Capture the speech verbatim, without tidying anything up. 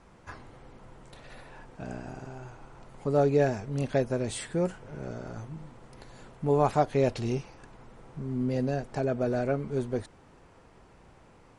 Xudoga ming qaytara shukr, muvaffaqiyatli. Meni talabalarim O'zbekiston